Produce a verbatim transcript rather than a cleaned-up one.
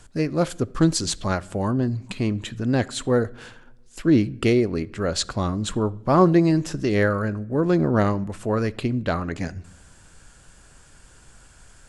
They left the Prince's platform and came to the next, where three gaily dressed clowns were bounding into the air and whirling around before they came down again.